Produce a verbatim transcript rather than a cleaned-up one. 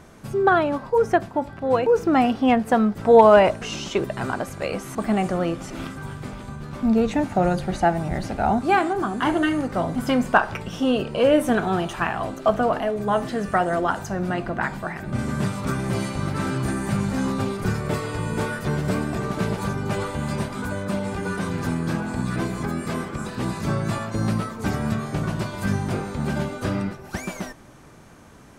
Smile, who's a good boy? Who's my handsome boy? Shoot, I'm out of space. What can I delete? Engagement photos were seven years ago. Yeah, I'm a mom. I have a nine-week-old. His name's Buck. He is an only child, although I loved his brother a lot, so I might go back for him.